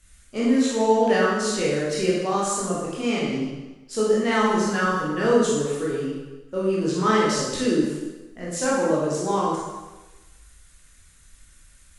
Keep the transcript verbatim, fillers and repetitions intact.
In his roll down the stairs he had lost some of the candy, so that now his mouth and nose were free, though he was minus a tooth and several of his long